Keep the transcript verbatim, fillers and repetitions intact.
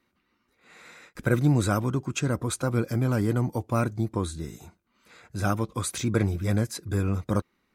K prvnímu závodu Kučera postavil Emila jenom o pár dní později. Závod o stříbrný věnec byl pro